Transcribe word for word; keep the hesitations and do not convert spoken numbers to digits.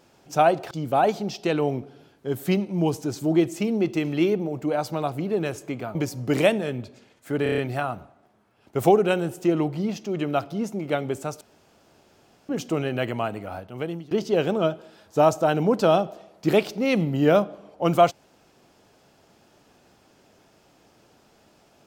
Zeit die Weichenstellung finden musstest, wo geht's hin mit dem Leben und du erstmal nach Wiedenest gegangen bist, brennend für den Herrn. Bevor du dann ins Theologiestudium nach Gießen gegangen bist, hast du eine Bibelstunde in der Gemeinde gehalten. Und wenn ich mich richtig erinnere, saß deine Mutter direkt neben mir und war